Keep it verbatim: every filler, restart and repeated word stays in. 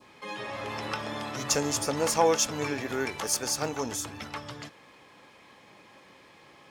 이천이십삼 년 사월 십육일 일요일 에스비에스 한국어 뉴스입니다.